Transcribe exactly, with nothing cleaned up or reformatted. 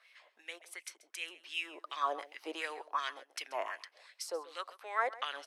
makes its debut on video on demand. So look for it on a